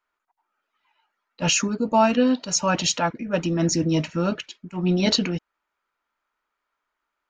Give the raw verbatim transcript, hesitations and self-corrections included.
Das Schulgebäude, das heute stark überdimensioniert wirkt, dominierte durch